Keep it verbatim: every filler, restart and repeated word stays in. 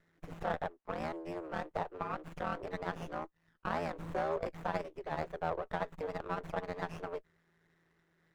to start a brand new month at Monstrong International. I am so excited, you guys, about what God's doing at Monstrong International. We